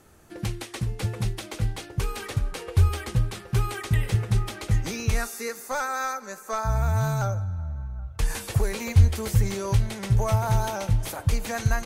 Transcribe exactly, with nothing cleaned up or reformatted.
Sifa mefaa kweli mtu sio mbwa. Sa hivyo